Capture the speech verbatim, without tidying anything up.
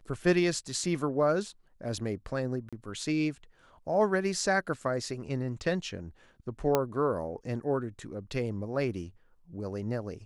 Perfidious deceiver was, as may plainly be perceived, already sacrificing in intention the poor girl in order to obtain milady willy-nilly.